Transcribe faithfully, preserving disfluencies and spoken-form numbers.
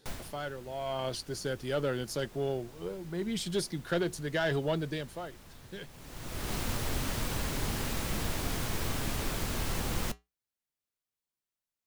a fight or lost, this, that, the other. And it's like, well, maybe you should just give credit to the guy who won the damn fight.